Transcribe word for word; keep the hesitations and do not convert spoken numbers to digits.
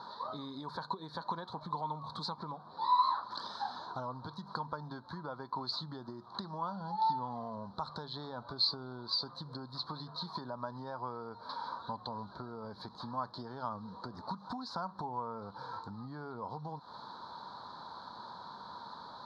et, et, faire, et faire connaître au plus grand nombre, tout simplement. Alors une petite campagne de pub avec aussi bien des témoins hein, qui vont partager un peu ce, ce type de dispositif et la manière euh, dont on peut effectivement acquérir un peu des coups de pouce hein, pour euh, mieux rebondir.